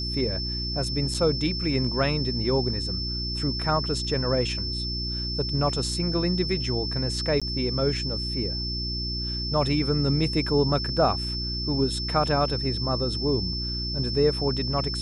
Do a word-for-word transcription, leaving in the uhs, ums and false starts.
fear has been so deeply ingrained in the organism through countless generations that not a single individual can escape the emotion of fear. Not even the mythical Macduff, who was cut out of his mother's womb and therefore did not experience